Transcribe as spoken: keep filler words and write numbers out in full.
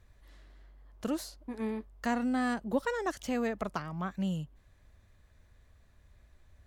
Terus Mm-mm. karena gue kan anak cewek pertama nih,